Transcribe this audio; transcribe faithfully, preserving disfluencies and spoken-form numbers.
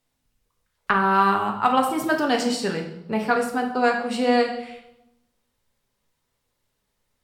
A a vlastně jsme to neřešili. Nechali jsme to jako, že